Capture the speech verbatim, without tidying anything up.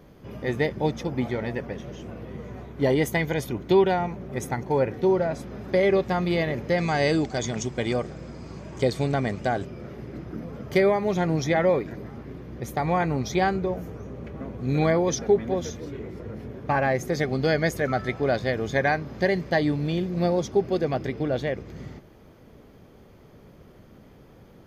es de ocho billones de pesos. Y ahí está infraestructura, están coberturas, pero también el tema de educación superior, que es fundamental. ¿Qué vamos a anunciar hoy? Estamos anunciando nuevos cupos para este segundo semestre de matrícula cero. Serán treinta y un mil nuevos cupos de matrícula cero.